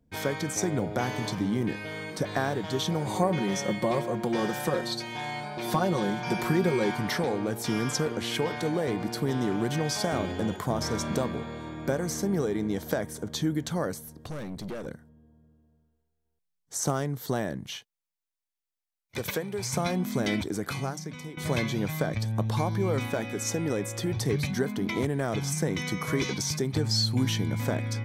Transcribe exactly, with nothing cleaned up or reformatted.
affected signal back into the unit to add additional harmonies above or below the first. Finally, the pre-delay control lets you insert a short delay between the original sound and the processed double, better simulating the effects of two guitarists playing together. Sine flange. The Fender sine flange is a classic tape flanging effect, a popular effect that simulates two tapes drifting in and out of sync to create a distinctive swooshing effect.